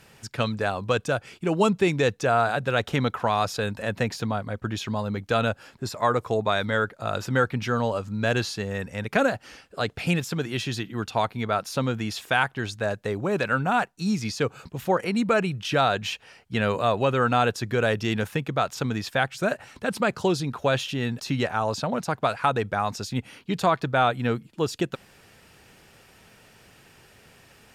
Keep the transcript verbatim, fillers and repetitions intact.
come down. But, uh, you know, one thing that uh, that I came across, and, and thanks to my, my producer, Molly McDonough, this article by America, uh, this American Journal of Medicine, and it kind of like painted some of the issues that you were talking about, some of these factors that they weigh that are not easy. So before anybody judge, you know, uh, whether or not it's a good idea, you know, think about some of these factors. That That's my closing question to you, Allison. I want to talk about how they balance this. You, you talked about, you know, let's get the